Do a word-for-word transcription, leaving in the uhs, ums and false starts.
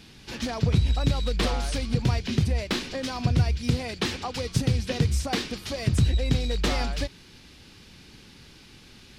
Now wait, another dose, say you might be dead. And I'm a Nike head, I wear chains that excite the feds. It ain't a damn thing.